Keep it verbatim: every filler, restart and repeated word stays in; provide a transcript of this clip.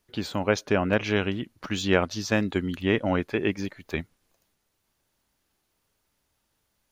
qui sont restés en Algérie, plusieurs dizaines de milliers ont été exécutés.